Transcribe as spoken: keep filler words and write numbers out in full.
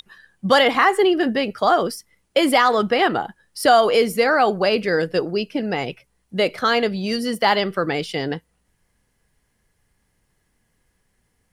but it hasn't even been close, is Alabama. So is there a wager that we can make that kind of uses that information